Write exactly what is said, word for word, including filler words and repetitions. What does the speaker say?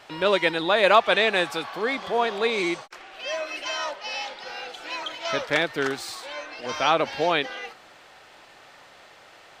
Milligan and lay it up and in. It's a three-point lead. Pitt Panthers without a point.